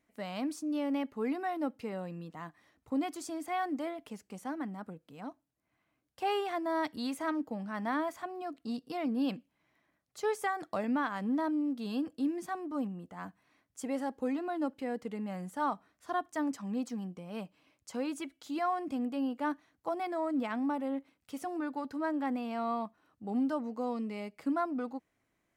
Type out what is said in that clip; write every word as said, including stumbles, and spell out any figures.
에프엠 신예은의 볼륨을 높여요입니다. 보내주신 사연들 계속해서 만나볼게요. 케이 일 이삼공일 삼육이일 님, 출산 얼마 안 남긴 임산부입니다. 집에서 볼륨을 높여 들으면서 서랍장 정리 중인데 저희 집 귀여운 댕댕이가 꺼내놓은 양말을 계속 물고 도망가네요. 몸도 무거운데 그만 물고